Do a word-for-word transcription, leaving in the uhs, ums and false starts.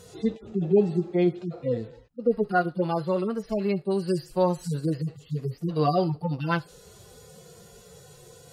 título deles o que é isso aqui. O deputado Tomás Holanda salientou os esforços do Executivo Estadual no combate